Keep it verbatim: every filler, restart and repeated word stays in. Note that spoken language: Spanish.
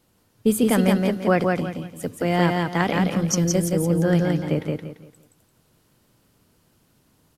Físicamente fuerte, se puede adaptar en función del segundo delantero.